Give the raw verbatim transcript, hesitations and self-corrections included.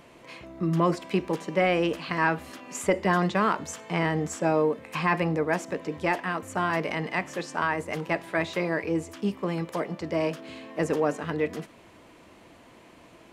Most people today have sit-down jobs, and so having the respite to get outside and exercise and get fresh air is equally important today as it was one hundred